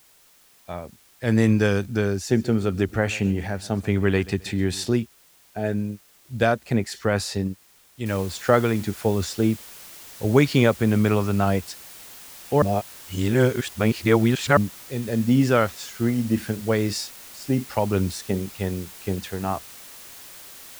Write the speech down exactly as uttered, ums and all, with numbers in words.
Uh, and in the, the symptoms of depression, you have something related to your sleep. And that can express in, you know, struggling to fall asleep or waking up in the middle of the night. Or, uh, and, and these are three different ways sleep problems can, can, can turn up.